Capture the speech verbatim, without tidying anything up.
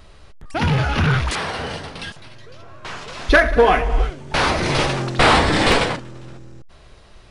Checkpoint!